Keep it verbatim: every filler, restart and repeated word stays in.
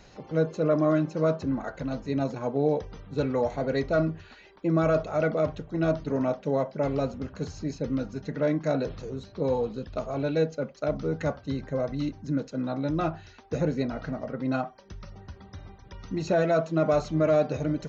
ቅለት ሰላማውያን ሰባትን ማዕከናት ዜና ዝሃቦ ዘለዎ ሓበሬታን ኢማራት ዓረብ ኣብ ትኩናት ድሮናት ተዋፍራላ ዝብል ክሲ ሰብመዝ ትግራይን ካልእ ትሕዝቶ ዘጠቃለለ ጸብጻብ ካብቲ ከባቢ ዝመጽና ኣለና ድሕሪ ዜና ክነቅርብ ኢና ሚሳኤላት ናብ ኣስመራ ድሕሪ